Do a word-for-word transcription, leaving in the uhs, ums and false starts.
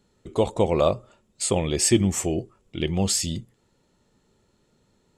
Le Korkorla sont les Sénoufos, les Mossis,